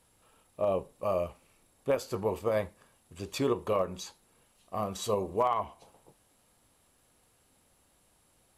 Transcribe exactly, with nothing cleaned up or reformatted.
uh, uh, festival thing, the Tulip Gardens. And so, wow.